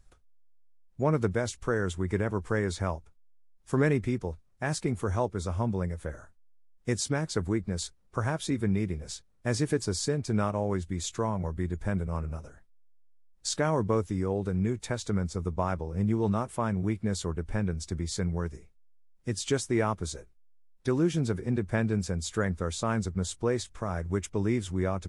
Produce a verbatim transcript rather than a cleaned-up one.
One of the best prayers we could ever pray is help. For many people, asking for help is a humbling affair. It smacks of weakness, perhaps even neediness, as if it's a sin to not always be strong or be dependent on another. Scour both the Old and New Testaments of the Bible and you will not find weakness or dependence to be sin-worthy. It's just the opposite. Delusions of independence and strength are signs of misplaced pride which believes we ought to